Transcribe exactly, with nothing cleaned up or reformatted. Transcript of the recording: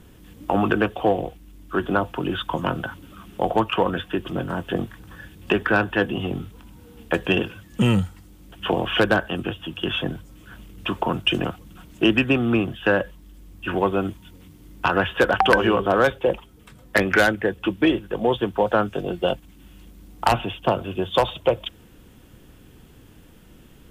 omo de call regional police commander or go through on a statement. I think they granted him a bail mm. for further investigation to continue. It didn't mean that he wasn't arrested at all. He was arrested and granted to bail. The most important thing is that as it stands, he's a suspect